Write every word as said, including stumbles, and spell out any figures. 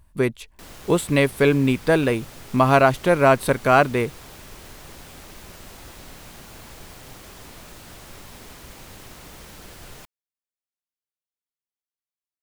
ਵਿੱਚ, ਉਸ ਨੇ ਫ਼ਿਲਮ ਨੀਤਲ ਲਈ ਮਹਾਰਾਸ਼ਟਰ ਰਾਜ ਸਰਕਾਰ ਦੇ